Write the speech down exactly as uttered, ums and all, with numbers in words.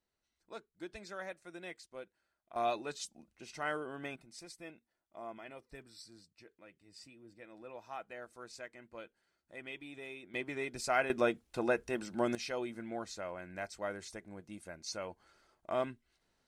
look, good things are ahead for the Knicks, but uh, let's just try to remain consistent. Um, I know Thibs is like his seat was getting a little hot there for a second, but hey, maybe they maybe they decided like to let Thibs run the show even more so, and that's why they're sticking with defense. So, um,